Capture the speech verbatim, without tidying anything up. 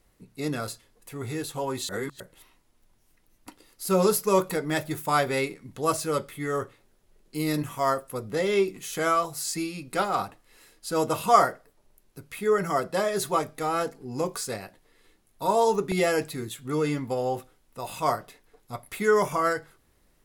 in us through his Holy Spirit. So let's look at Matthew five eight. Blessed are the pure in heart, for they shall see God. So the heart, the pure in heart, that is what God looks at. All the Beatitudes really involve the heart. A pure heart